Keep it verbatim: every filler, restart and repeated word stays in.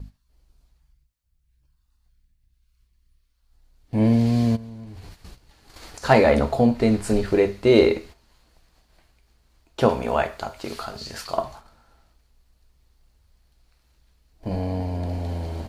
うーん、海外のコンテンツに触れて興味湧いたっていう感じですか？うーん、